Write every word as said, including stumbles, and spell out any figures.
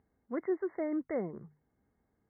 which is the same thing.